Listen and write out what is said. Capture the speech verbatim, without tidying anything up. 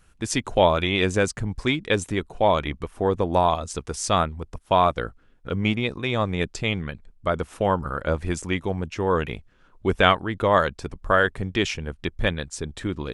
This equality is as complete as the equality before the laws of the Son with the Father, immediately on the attainment by the former of his legal majority, without regard to the prior condition of dependence and tutelage.